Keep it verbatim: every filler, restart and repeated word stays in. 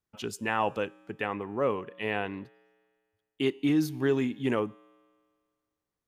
just now, but but down the road. And it is really, you know,